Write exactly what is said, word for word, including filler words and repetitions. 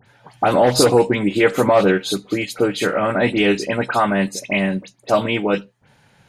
I'm also hoping to hear from others, so please post your own ideas in the comments and tell me what